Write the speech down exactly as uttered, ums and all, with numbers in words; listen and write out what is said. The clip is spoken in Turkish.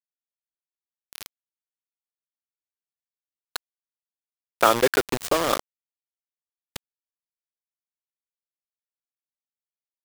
Sen de katılsana.